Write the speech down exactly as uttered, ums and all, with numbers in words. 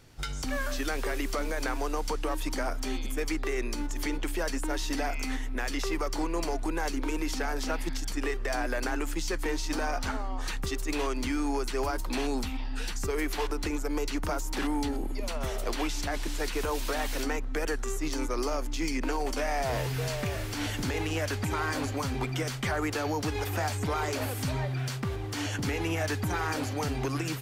Chilanka lipanga na monopo to Africa. It's evident, if into fear the sashila. Nali shiva kuno moku nali mini shan. Shafi chitile dala, nalu fishe fenshila. Cheating on you was the whack move. Sorry for the things I made you pass through. I wish I could take it all back and make better decisions. I loved you, you know that. Many are the times when we get carried away with the fast life. Many are the times when we leave